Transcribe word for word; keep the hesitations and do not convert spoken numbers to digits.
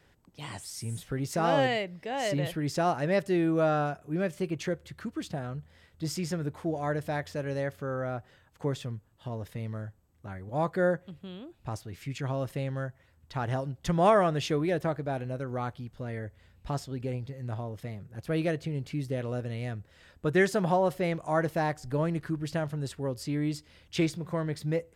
Yes. Seems pretty solid. Good, good. Seems pretty solid. I may have to, uh, we might have to take a trip to Cooperstown to see some of the cool artifacts that are there for, uh, of course, from Hall of Famer Larry Walker, mm-hmm. possibly future Hall of Famer Todd Helton. Tomorrow on the show, we got to talk about another Rocky player possibly getting to in the Hall of Fame. That's why you got to tune in Tuesday at eleven a.m. But there's some Hall of Fame artifacts going to Cooperstown from this World Series. Chase McCormick's mitt